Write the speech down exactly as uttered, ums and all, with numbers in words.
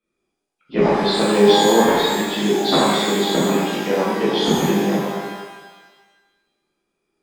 Я предоставляю слово представителю Исламской Республики Иран для выступления.